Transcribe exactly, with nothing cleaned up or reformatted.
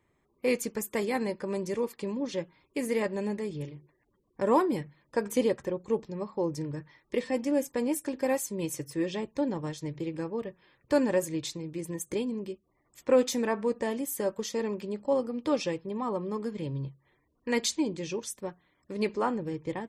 Эти постоянные командировки мужа изрядно надоели. Роме, как директору крупного холдинга, приходилось по несколько раз в месяц уезжать то на важные переговоры, то на различные бизнес-тренинги. Впрочем, работа Алисы акушером-гинекологом тоже отнимала много времени. Ночные дежурства, внеплановые операции,